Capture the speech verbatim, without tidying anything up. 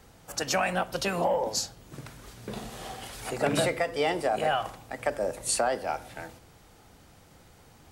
To join up the two holes. You, you should cut the ends off. Yeah. I cut the sides off. Sure.